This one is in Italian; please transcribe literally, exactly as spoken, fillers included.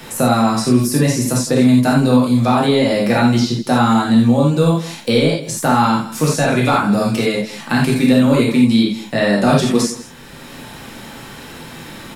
Questa soluzione si sta sperimentando in varie grandi città nel mondo e sta forse arrivando anche, anche qui da noi, e quindi eh, da oggi possiamo